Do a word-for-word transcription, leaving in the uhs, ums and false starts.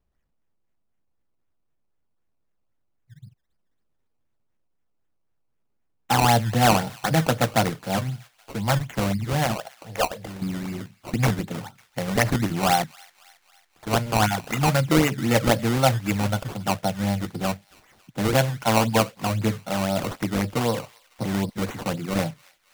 Ada, ada ketertarikan, cuman cowoknya nggak di sini gitu loh. Kayaknya sih di luar. Cuman wah, ini nanti lihat-lihat dulu lah gimana kesempatannya gitu kan. Tapi kan kalau buat lanjut eh, S tiga itu perlu beasiswa juga ya.